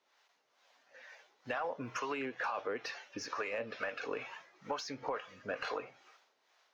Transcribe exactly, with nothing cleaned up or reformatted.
Now I'm fully recovered, physically and mentally. Most important, mentally.